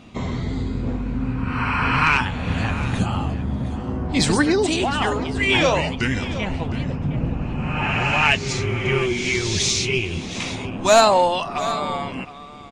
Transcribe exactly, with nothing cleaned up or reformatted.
He's real? Wow, you're real! I can't believe it. What do you see? Well, um...